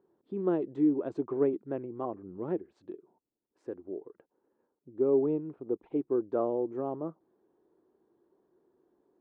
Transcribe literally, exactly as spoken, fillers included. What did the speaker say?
"He might do as a great many modern writers do," said Ward. "Go in for the paper doll drama."